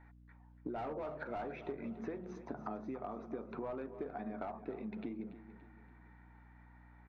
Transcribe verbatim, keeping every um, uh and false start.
Laura kreischte entsetzt, als ihr aus der Toilette eine Ratte entging.